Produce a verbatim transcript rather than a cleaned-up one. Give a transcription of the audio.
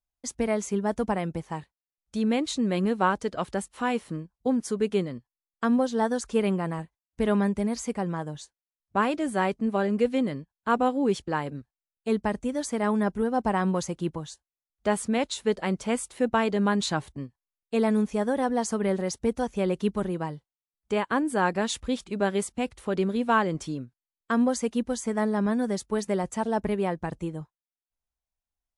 Espera el silbato para empezar. Die Menschenmenge wartet auf das Pfeifen, um zu beginnen. Ambos lados quieren ganar, pero mantenerse calmados. Beide Seiten wollen gewinnen, aber ruhig bleiben. El partido será una prueba para ambos equipos. Das Match wird ein Test für beide Mannschaften. El anunciador habla sobre el respeto hacia el equipo rival. Der Ansager spricht über Respekt vor dem Rivalenteam. Ambos equipos se dan la mano después de la charla previa al partido.